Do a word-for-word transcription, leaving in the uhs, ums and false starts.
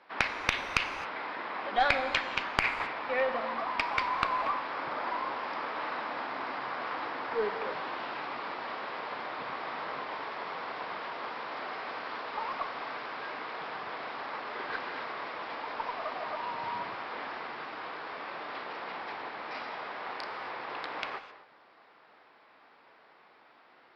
The Donald. Here we go. Good.